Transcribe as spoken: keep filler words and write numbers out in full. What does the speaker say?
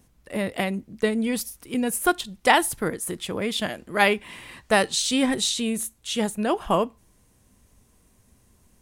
And, and then you're in a such a desperate situation, right? That she has, she's, she has no hope.